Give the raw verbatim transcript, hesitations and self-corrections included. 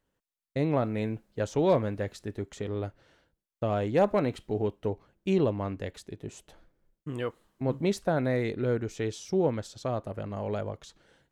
englannin ja suomen tekstityksillä tai japaniksi puhuttu ilman tekstitystä. Joo. Mutta mistään ei löydy siis Suomessa saatavana olevaksi